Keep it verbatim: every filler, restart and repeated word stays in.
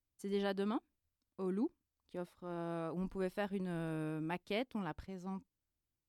C'est déjà demain, au Loup, qui offre, euh, où on pouvait faire une euh, maquette. On la présente